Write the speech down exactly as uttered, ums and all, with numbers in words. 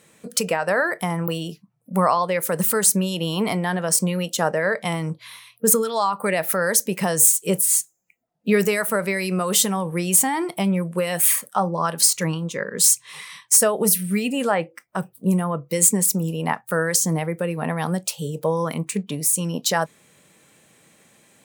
together, and we were all there for the first meeting, and none of us knew each other. And it was a little awkward at first because it's you're there for a very emotional reason, and you're with a lot of strangers. So it was really like a, you know, a business meeting at first, and everybody went around the table introducing each other.